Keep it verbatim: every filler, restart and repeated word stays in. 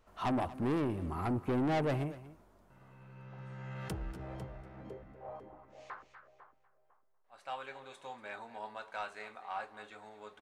हम अपने मान के न रहें। अस्सलाम वालेकुम दोस्तों, मैं हूं मोहम्मद काजिम। आज मैं जो हूं वो